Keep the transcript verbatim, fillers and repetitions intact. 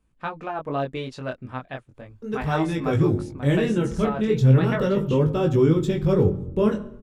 How glad will I be to let them have everything? My house, my books, my place in society, my heritage. એણે નટખટને ઝરણા તરફ દોડતા જોયો છે ખરો, પણ